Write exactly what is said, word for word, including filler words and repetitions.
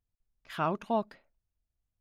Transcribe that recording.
krautrock